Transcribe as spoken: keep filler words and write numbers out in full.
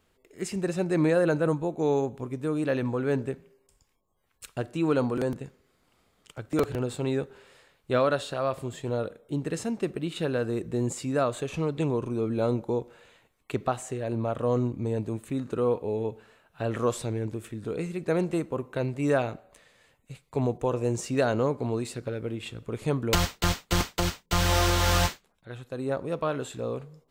Es interesante, me voy a adelantar un poco porque tengo que ir al envolvente. Activo el envolvente. Activo el generador de sonido. Y ahora ya va a funcionar. Interesante perilla la de densidad. O sea, yo no tengo ruido blanco que pase al marrón mediante un filtro o al rosa mediante un filtro. Es directamente por cantidad. Es como por densidad, ¿no? Como dice acá la perilla. Por ejemplo, acá yo estaría... Voy a apagar el oscilador.